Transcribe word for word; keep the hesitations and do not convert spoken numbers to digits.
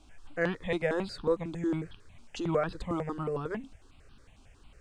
Alright, hey guys, welcome to G U I tutorial number eleven.